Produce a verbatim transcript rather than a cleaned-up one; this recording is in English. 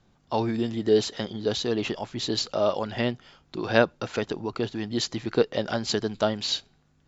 our union leaders and industrial relations officers are on hand to help affected workers during these difficult and uncertain times